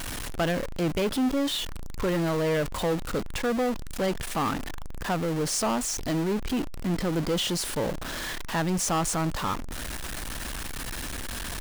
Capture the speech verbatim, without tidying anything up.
Butter a baking dish, put in a layer of cold cooked turbot, flaked fine. Cover with sauce and repeat until the dish is full, having sauce on top.